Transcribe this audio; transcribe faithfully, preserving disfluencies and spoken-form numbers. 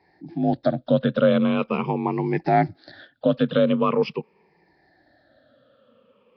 muuttanut kotitreenejä tai hommannut mitään kotitreenivarustuksia.